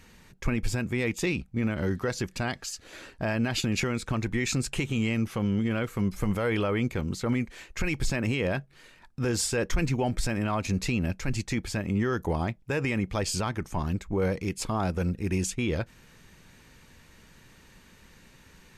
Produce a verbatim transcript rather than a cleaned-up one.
twenty percent V A T, you know, aggressive tax, uh, national insurance contributions kicking in from, you know, from, from very low incomes. So, I mean, twenty percent here. There's uh, twenty-one percent in Argentina, twenty-two percent in Uruguay. They're the only places I could find where it's higher than it is here.